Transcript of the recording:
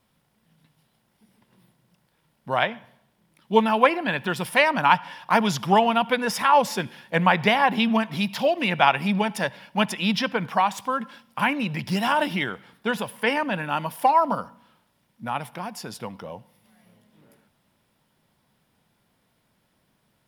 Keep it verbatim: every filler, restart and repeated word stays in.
Right? Well, now, wait a minute. There's a famine. I, I was growing up in this house, and, and my dad, he went. He told me about it. He went to, went to Egypt and prospered. I need to get out of here. There's a famine, and I'm a farmer. Not if God says don't go.